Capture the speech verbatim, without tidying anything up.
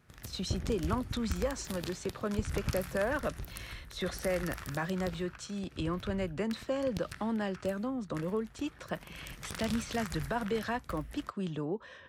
suscité l'enthousiasme de ses premiers spectateurs. Sur scène, Marina Viotti et Antoinette Denfeld en alternance dans le rôle titre, Stanislas de Barbeyrac en Pic Willow,